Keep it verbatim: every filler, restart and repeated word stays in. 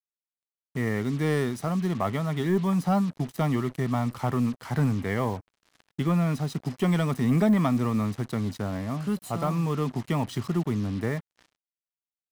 예. 근데 사람들이 막연하게 일본산, 국산 요렇게만 가르 가르는데요. 이거는 사실 국경이란 것은 인간이 만들어 놓은 설정이잖아요. 그렇죠. 바닷물은 국경 없이 흐르고 있는데